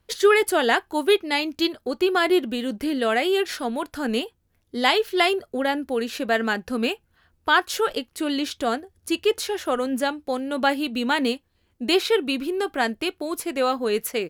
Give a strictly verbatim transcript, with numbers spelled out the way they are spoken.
জুড়ে চলা Covid nineteen অতিমারির বিরুদ্ধে লড়াইয়ের সমর্থনে লাইফলাইন উড়ান পরিষেবার মাধ্যমে পাঁচশো একচল্লিশ টন চিকিৎসা সরঞ্জাম পণ্যবাহী বিমানে দেশের বিভিন্ন প্রান্তে পৌঁছে দেওয়া হয়েছে।